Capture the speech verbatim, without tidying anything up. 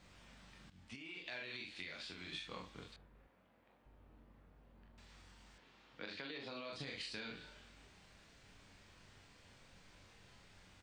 Det är det viktigaste budskapet. Jag ska läsa några texter.